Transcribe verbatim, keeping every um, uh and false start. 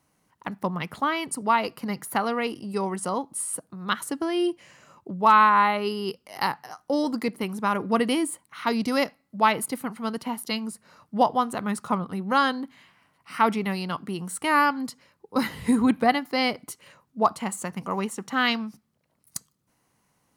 And for my clients, why it can accelerate your results massively, why uh, all the good things about it, what it is, how you do it, why it's different from other testings, what ones are most commonly run, how do you know you're not being scammed, who would benefit, what tests I think are a waste of time.